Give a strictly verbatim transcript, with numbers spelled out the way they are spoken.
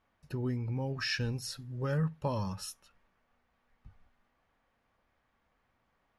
Doing motions were passed.